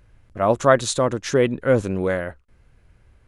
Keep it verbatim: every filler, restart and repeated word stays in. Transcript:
but I'll try to start a trade in earthenware.